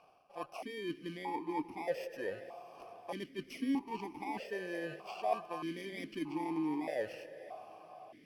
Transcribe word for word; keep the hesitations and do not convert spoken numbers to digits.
a tube, you know, it will cost you. And if the tube doesn't cost you something, you may want to examine your life.